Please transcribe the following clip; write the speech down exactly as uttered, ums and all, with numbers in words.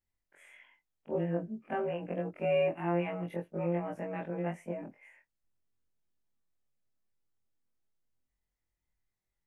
Por eso también creo que había muchos problemas en las relaciones.